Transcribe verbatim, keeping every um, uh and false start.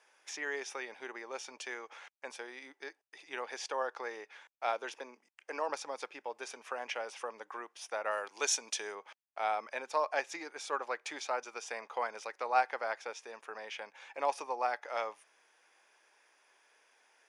seriously and who do we listen to? And so, you, you know, historically, uh, there's been enormous amounts of people disenfranchised from the groups that are listened to. Um, and it's all, I see it as sort of like two sides of the same coin. It's like the lack of access to information and also the lack of